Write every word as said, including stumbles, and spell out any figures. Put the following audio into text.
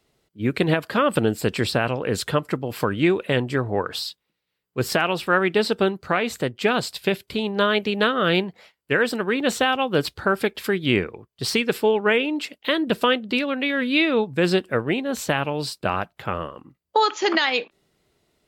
you can have confidence that your saddle is comfortable for you and your horse. With saddles for every discipline priced at just fifteen ninety-nine, there is an Arena saddle that's perfect for you. To see the full range and to find a dealer near you, visit arena saddles dot com. Well, tonight